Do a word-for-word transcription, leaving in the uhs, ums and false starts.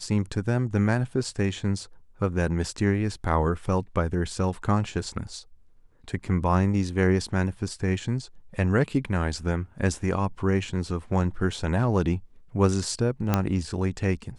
seemed to them the manifestations of that mysterious power felt by their self-consciousness. To combine these various manifestations and recognize them as the operations of one personality was a step not easily taken.